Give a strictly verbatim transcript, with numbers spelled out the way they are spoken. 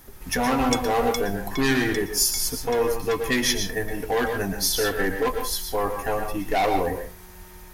John O'Donovan queried its supposed location in the Ordnance Survey books for County Galway.